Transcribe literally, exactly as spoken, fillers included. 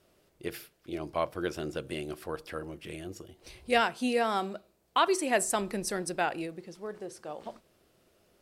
if, you know, Bob Ferguson ends up being a fourth term of Jay Inslee. Yeah, he um, obviously has some concerns about you, because where'd this go?